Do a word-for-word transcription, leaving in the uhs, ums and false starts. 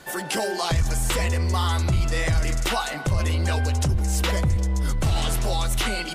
Every goal I ever set in mind, me, they already plotting, but they know what to expect. Pause, pause, candy.